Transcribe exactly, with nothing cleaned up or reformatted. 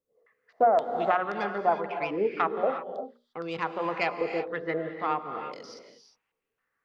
So we got to remember that we're treating a couple, and we have to look at what their presenting problem is.